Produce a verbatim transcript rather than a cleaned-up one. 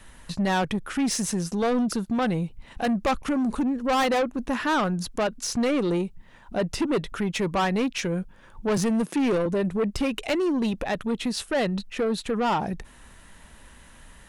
now decreases his loans of money, and Buckram couldn't ride out with the hounds, but Snaily, a timid creature by nature, was in the field, and would take any leap at which his friend chose to ride.